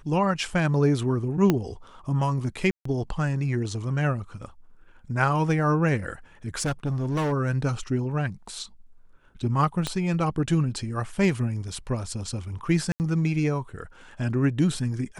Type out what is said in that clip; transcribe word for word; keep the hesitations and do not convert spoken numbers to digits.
Large families were the rule among the capable pioneers of America. Now they are rare, except in the lower industrial ranks. Democracy and opportunity are favoring this process of increasing the mediocre and reducing the